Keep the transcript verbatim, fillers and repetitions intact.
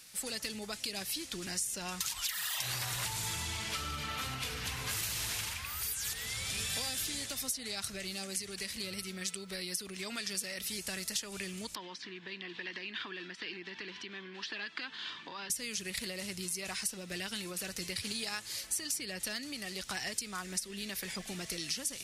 فولة المبكرة في تونس. وفي تفاصيل أخبارنا، وزير الداخلية الهادي مجدوب يزور اليوم الجزائر في إطار التشاور المتواصل بين البلدين حول المسائل ذات الاهتمام المشترك، وسيجري خلال هذه الزيارة حسب بلاغ لوزارة الداخلية سلسلة من اللقاءات مع المسؤولين في الحكومة الجزائرية.